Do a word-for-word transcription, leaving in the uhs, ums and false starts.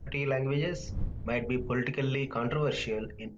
T languages might be politically controversial in